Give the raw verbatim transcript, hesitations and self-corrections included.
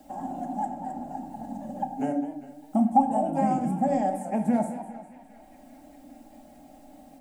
Come point down his pants and just